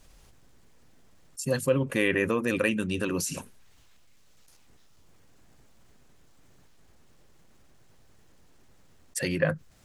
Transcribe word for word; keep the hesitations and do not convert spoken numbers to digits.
Sí, fue algo que heredó del Reino Unido, algo así. Seguirá.